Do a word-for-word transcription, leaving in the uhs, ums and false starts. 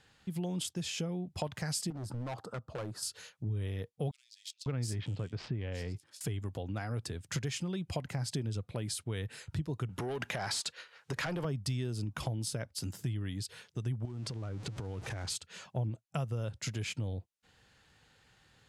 we've launched this show. Podcasting is not a place where organizations, organizations like the C I A favorable narrative. Traditionally, podcasting is a place where people could broadcast the kind of ideas and concepts and theories that they weren't allowed to broadcast on other traditional